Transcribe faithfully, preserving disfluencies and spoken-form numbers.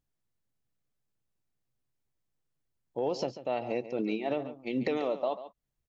हो सकता है तो नहीं यार, हिंट में बताओ।